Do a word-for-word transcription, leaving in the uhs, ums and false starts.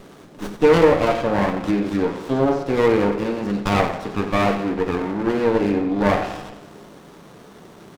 The stereo echelon gives you a full stereo ins and outs to provide you with a really lush